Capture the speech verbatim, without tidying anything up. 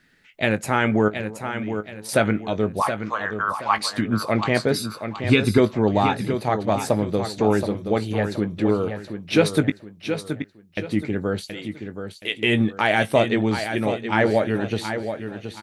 At a time where, at a time where, seven other black, seven other black students on campus, on campus, he had to go through a lot. He talked about some of those stories of what he had to endure just to be, just to be at Duke University. And I, I thought it was, you know, I want you to just, I want you to just